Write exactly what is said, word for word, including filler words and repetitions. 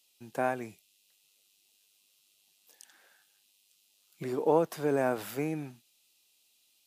מנטלי. לראות ולהבין